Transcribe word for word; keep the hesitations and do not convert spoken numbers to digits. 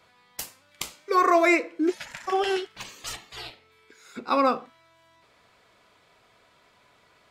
¡Lo robé! ¡Lo robé! ¡Vámonos!